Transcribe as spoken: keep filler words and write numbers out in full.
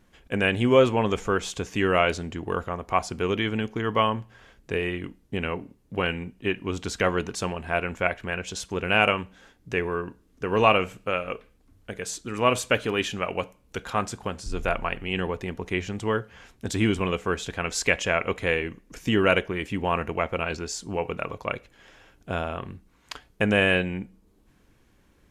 And then he was one of the first to theorize and do work on the possibility of a nuclear bomb. They, you know, when it was discovered that someone had in fact managed to split an atom, they were there were a lot of, uh, I guess, there was a lot of speculation about what the consequences of that might mean or what the implications were. And so he was one of the first to kind of sketch out, okay, theoretically, if you wanted to weaponize this, what would that look like? Um, and then